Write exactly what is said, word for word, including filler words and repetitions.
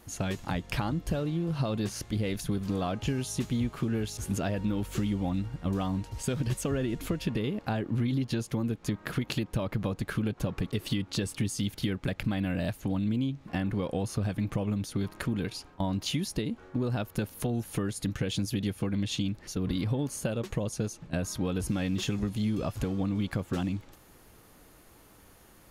side. I can't tell you how this behaves with larger C P U coolers since I had no free one around. So that's already it for today. I really just wanted to quickly talk about the cooler topic if you just received your Blackminer F one Mini and were also having problems with coolers. On Tuesday we'll have the full first impressions video for the machine, so the whole setup process as well as my initial review after one week of running.